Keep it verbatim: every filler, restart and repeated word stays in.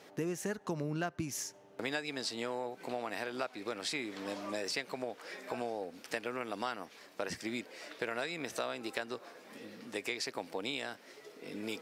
debe ser como un lápiz. A mí nadie me enseñó cómo manejar el lápiz. Bueno, sí, me, me decían cómo, cómo tenerlo en la mano para escribir, pero nadie me estaba indicando de qué se componía, ni